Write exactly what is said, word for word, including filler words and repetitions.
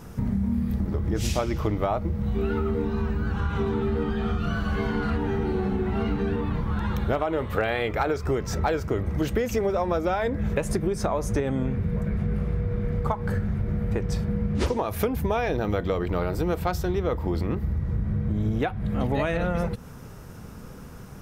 So, jetzt ein paar Sekunden warten. Da war nur ein Prank, alles gut, alles gut. Spezi muss auch mal sein. Beste Grüße aus dem Cockpit. Guck mal, fünf Meilen haben wir, glaube ich, noch. Dann sind wir fast in Leverkusen. Ja, wobei...